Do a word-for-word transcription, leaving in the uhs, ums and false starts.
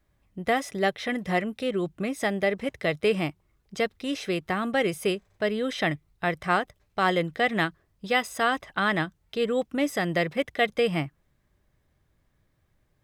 दस लक्षण धर्म के रूप में संदर्भित करते हैं, जबकि श्वेतांबर इसे पर्युषण अर्थात पालन करना या साथ आना के रूप में संदर्भित करते हैं।